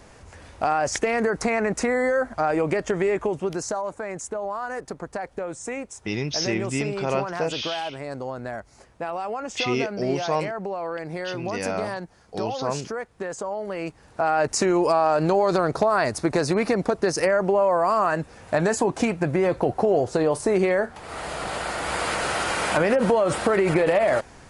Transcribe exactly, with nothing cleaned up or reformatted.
Uh, standard tan interior. Uh, you'll get your vehicles with the cellophane still on it to protect those seats. Benim and then you'll see each one has a grab handle in there. Now I want to show them the uh, air blower in here. And once ya, again, don't Oğuzhan, restrict this only uh, to uh, northern clients, because we can put this air blower on and this will keep the vehicle cool. So you'll see here, I mean, it blows pretty good air.